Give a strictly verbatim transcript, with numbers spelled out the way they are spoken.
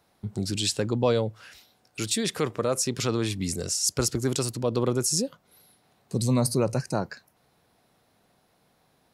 Niektórzy się tego boją. Rzuciłeś korporację i poszedłeś w biznes. Z perspektywy czasu to była dobra decyzja? Po dwunastu latach tak.